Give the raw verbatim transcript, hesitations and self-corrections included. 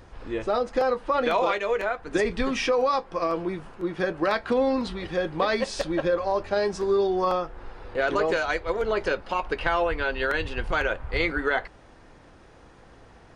Yeah. Sounds kind of funny. No, I know it happens. They do show up. Um, we've we've had raccoons, we've had mice, we've had all kinds of little. Uh, yeah, I'd like know. to. I, I wouldn't like to pop the cowling on your engine and find an angry raccoon.